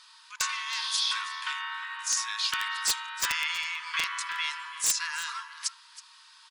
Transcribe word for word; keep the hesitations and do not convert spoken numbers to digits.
Schmeckt so Tee mit Minze.